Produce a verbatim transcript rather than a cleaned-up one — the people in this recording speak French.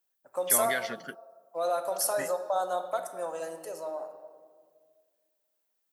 Comme qui ça, engagent le truc. Voilà, comme ça, mais... ils n'ont pas un impact, mais en réalité, ils ont